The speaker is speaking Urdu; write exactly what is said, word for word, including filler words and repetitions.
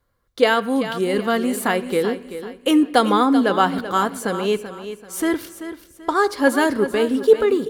کیا وہ گیئر والی سائیکل ان تمام لواحقات سمیت صرف پانچ ہزار روپے ہی کی پڑی؟